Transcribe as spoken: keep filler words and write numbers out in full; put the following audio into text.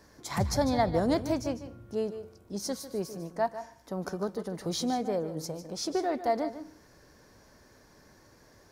좌천이나 명예퇴직이 있을 수도 있으니까 좀 그것도 좀 조심해야 될 운세. 십일월 달은